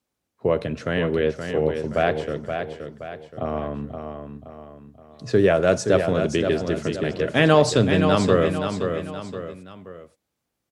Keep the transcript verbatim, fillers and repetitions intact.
who I can train I with train for, with for backstroke, backstroke, backstroke. Um, um, um, so yeah, that's so definitely yeah, that's the biggest definitely difference maker. And also the number of number of number of number of